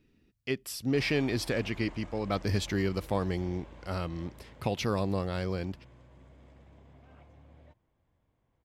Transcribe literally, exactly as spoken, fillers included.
Its mission is to educate people about the history of the farming um, culture on Long Island.